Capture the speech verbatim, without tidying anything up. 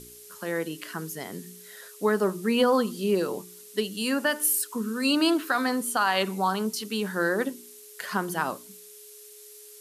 clarity comes in, where the real you, the you that's screaming from inside, wanting to be heard, comes out.